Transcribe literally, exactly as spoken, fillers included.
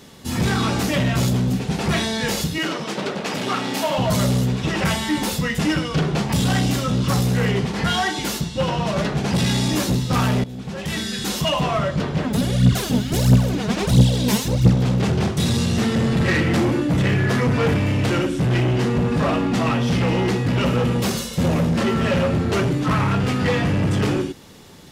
Now I can't make you. What more can I do for you? Are you hungry? Are you bored? Is this life? Is this hard? Can you take away the steam from my shoulder? Or ever